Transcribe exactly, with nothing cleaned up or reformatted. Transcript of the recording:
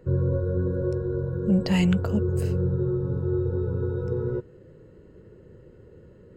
und deinen Kopf.